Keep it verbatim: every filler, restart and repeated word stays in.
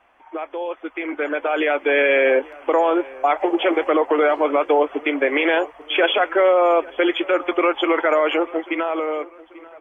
La două sute timp de medalia de bronz, acum cel de pe locul doi a fost la două sute timp de mine și așa că felicitări tuturor celor care au ajuns în finală.